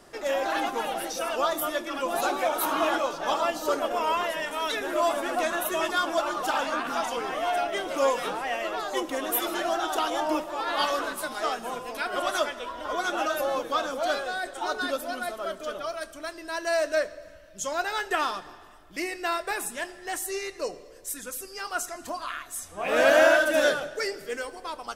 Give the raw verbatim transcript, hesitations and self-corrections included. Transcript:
Mzongana ngandaba lina beziyani lesido sizwe simnyama sikamthokazi wethe kuyimvelo yobaba